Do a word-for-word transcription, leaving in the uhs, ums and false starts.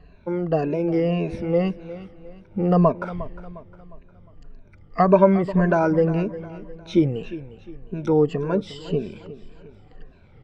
हम डालेंगे इसमें नमक। अब हम इसमें डाल देंगे चीनी, दो चम्मच चीनी।